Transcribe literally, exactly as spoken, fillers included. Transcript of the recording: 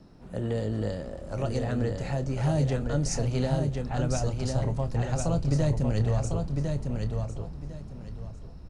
الرأي العام الاتحادي هاجم أمس الهلال على بعض التصرفات اللي حصلت بداية من إدواردو.